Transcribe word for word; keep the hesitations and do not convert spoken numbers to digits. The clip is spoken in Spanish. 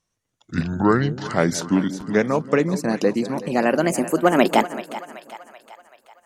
Green High School ganó premios en atletismo y galardones en fútbol americano.